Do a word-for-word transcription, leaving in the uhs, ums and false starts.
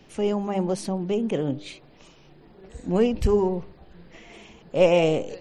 Foi uma emoção bem grande. Muito... É,